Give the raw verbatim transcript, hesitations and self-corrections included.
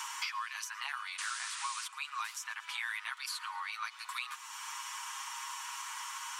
Short as the narrator, as well as green lights that appear in every story, like the green...